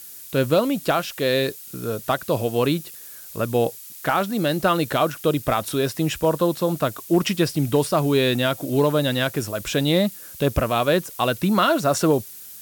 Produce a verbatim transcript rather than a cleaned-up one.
To je veľmi ťažké takto hovoriť, lebo každý mentálny coach, ktorý pracuje s tým športovcom, tak určite s ním dosahuje nejakú úroveň a nejaké zlepšenie. To je prvá vec, ale ty máš za sebou